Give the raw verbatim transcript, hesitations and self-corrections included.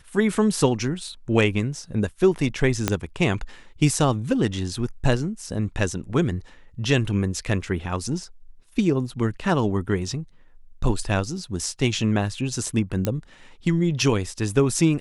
Free from soldiers, wagons, and the filthy traces of a camp, he saw villages with peasants and peasant women, gentlemen's country houses, fields where cattle were grazing, post houses with station masters asleep in them. He rejoiced as though seeing